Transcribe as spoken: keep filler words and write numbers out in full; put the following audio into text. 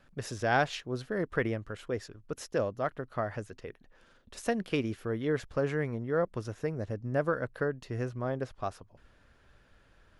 Missus Ashe was very pretty and persuasive, but still Doctor Carr hesitated. To send Katie for a year's pleasuring in Europe was a thing that had never occurred to his mind as possible.